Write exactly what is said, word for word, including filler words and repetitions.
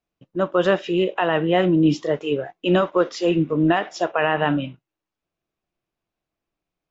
no posa fi a la via administrativa i no pot ser impugnat separadament.